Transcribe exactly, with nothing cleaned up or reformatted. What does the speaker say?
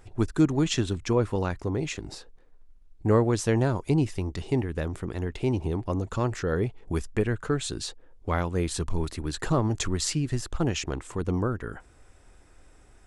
with good wishes of joyful acclamations. Nor was there now anything to hinder them from entertaining him, on the contrary, with bitter curses, while they supposed he was come to receive his punishment for the murder.